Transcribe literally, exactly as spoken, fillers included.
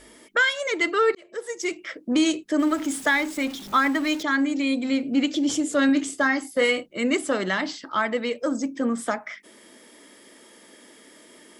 Ben yine de böyle azıcık bir tanımak istersek, Arda Bey kendiyle ilgili bir iki bir şey söylemek isterse e, ne söyler? Arda Bey'i azıcık tanısak.